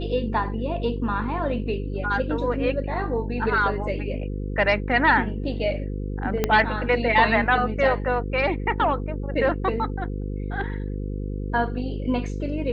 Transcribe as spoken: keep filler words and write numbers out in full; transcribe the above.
एक दादी है, एक माँ है और एक बेटी है, लेकिन जो एक बताया वो भी बिल्कुल सही है, करेक्ट है ना? ठीक है, पार्टी के लिए तैयार है ना? ओके ओके ओके ओके पूछो। अभी नेक्स्ट के लिए